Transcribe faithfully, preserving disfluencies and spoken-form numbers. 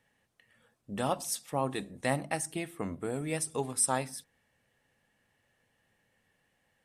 Dobbs Sprouted then escaped from various oversight